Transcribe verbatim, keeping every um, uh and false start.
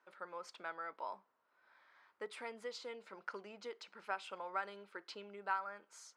of her most memorable. The transition from collegiate to professional running for Team New Balance,